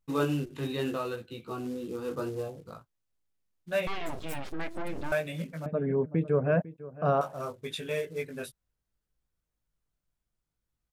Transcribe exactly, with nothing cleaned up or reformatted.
One trillion dollar की economy जो है बन जाएगा। नहीं जी, इसमें कोई राय नहीं, मतलब यूपी जो है आ, आ, पिछले एक दस